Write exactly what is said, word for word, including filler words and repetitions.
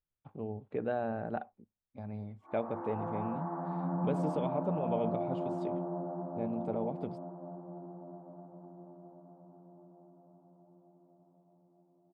وكده لا، يعني في كوكب تاني فاهمني. بس صراحة ما برجحهاش في الصيف، لأن أنت لو رحت في